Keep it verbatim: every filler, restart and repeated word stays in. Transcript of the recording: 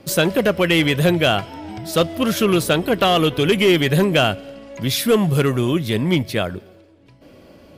సంకటపడే విధంగా, సత్పురుషులు సంకటాలు తొలగే విధంగా విశ్వంభరుడు జన్మించాడు.